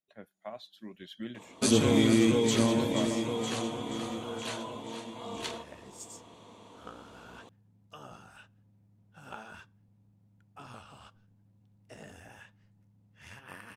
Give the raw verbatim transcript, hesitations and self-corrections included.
have passed through this village.